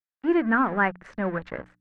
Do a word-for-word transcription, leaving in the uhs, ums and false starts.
He did not like the Snow Witches,